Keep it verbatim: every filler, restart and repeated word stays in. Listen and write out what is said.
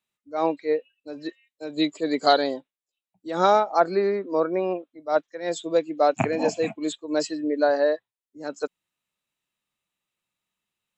गांव के नजदीक नजदीक से दिखा रहे हैं। यहाँ अर्ली मॉर्निंग की बात करें, सुबह की बात करें, जैसे ही पुलिस को मैसेज मिला है यहाँ